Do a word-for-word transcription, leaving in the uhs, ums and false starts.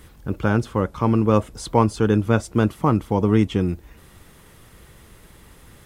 and plans for a Commonwealth-sponsored investment fund for the region.